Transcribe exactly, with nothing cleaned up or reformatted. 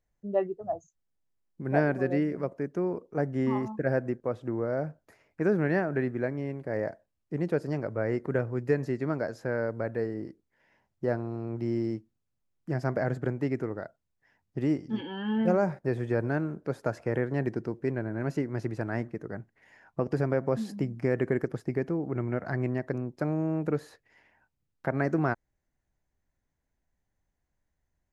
Tinggal gitu nggak sih? Nggak Bener, jadi dibolehin. waktu itu lagi Oh. istirahat di pos dua. Itu sebenarnya udah dibilangin kayak ini cuacanya nggak baik, udah hujan sih, cuma nggak sebadai yang di yang sampai harus berhenti gitu loh Kak. Jadi ya Mm-mm. lah jas hujanan terus tas carrier-nya ditutupin dan lain-lain masih masih bisa naik gitu kan. Waktu sampai pos Mm-mm. tiga dekat-dekat pos tiga tuh bener-bener anginnya kenceng terus karena itu